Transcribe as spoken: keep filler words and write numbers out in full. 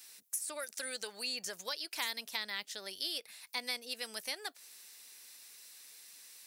sort through the weeds of what you can and can actually eat. And then even within the